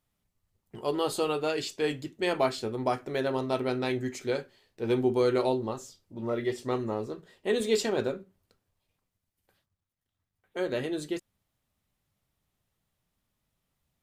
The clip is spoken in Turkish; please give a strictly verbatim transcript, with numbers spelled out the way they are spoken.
Ondan sonra da işte gitmeye başladım. Baktım elemanlar benden güçlü. Dedim bu böyle olmaz. Bunları geçmem lazım. Henüz geçemedim. Öyle henüz geç